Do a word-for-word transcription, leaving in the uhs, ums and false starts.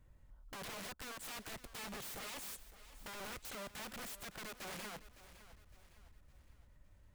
अर्भकांचा घटका विश्वास मला चिंताग्रस्त करत आहे.